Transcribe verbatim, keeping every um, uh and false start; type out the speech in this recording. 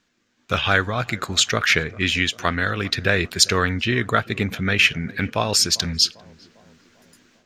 The hierarchical structure is used primarily today for storing geographic information and file systems.